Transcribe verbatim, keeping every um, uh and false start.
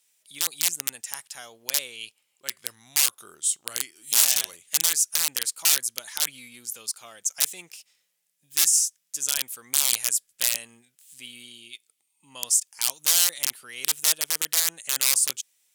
you don't use them in a tactile way. Like they're markers, right? Usually. Yeah. And there's, I mean, there's cards, but how do you use those cards? I think this design for me has been the most out there and creative that I've ever done, and also